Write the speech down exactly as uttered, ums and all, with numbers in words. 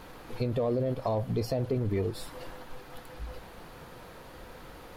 Intolerant of dissenting views.